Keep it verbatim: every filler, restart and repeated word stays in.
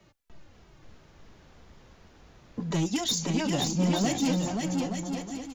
Даешь, даешь, молодец, молодец.